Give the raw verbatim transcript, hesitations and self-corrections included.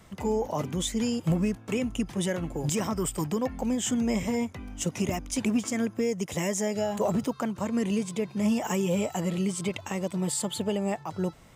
को और दूसरी मूवी प्रेम की पुजारन को। जी हाँ दोस्तों, दोनों कमिंग सून में है, जो कि रैप्चिक टीवी चैनल पे दिखलाया जाएगा। तो अभी तो कंफर्म रिलीज डेट नहीं आई है, अगर रिलीज डेट आएगा तो मैं सबसे पहले मैं आप लोग